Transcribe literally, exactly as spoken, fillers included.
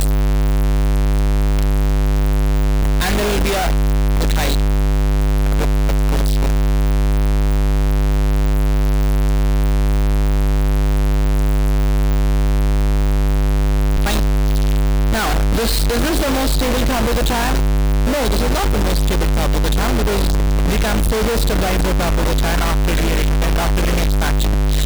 And there will be a okay. Fine. Now, this is this the most stable curve of the tire? No, this is not the most stable curve of the tire because we can further stabilize the curve of the tire after the after the expansion.